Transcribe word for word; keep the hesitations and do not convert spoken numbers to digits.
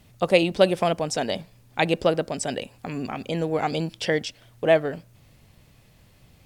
Okay, you plug your phone up on Sunday. I get plugged up on Sunday. I'm I'm in the I'm in church, whatever.